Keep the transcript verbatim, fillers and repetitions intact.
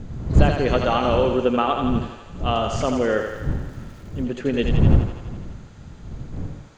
It's actually Hadana over the mountain uh, somewhere in between the